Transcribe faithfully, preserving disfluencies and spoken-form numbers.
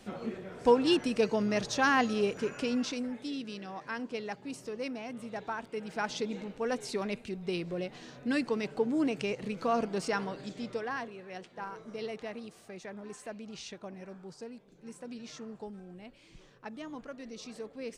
Politiche commerciali che, che incentivino anche l'acquisto dei mezzi da parte di fasce di popolazione più debole. Noi come comune, che ricordo siamo i titolari in realtà delle tariffe, cioè non le stabilisce Conero Bus, le stabilisce un comune, abbiamo proprio deciso questo.